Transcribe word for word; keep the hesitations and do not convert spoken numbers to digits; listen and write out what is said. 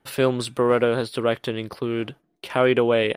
Films Barreto has directed include "Carried Away"